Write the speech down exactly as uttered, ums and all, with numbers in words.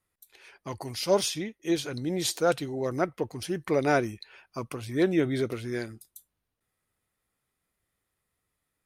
El Consorci és administrat i governat pel Consell Plenari, el president i el vicepresident.